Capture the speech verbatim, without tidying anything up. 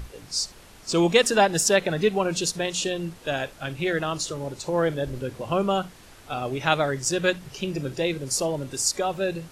So we'll get to that in a second. I did want to just mention that I'm here in Armstrong Auditorium in Edmond, Oklahoma. Uh, we have our exhibit, The Kingdom of David and Solomon Discovered,